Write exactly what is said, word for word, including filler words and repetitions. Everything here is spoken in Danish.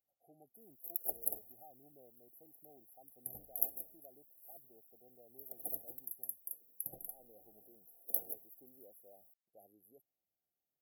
homogen trup, øh, de har nu med, med et fælles mål frem for nogen, der måske var lidt skræmt efter den der nedrykning til anden division? Meget mere homogent. Det skulle vi også være. Der har vi virkelig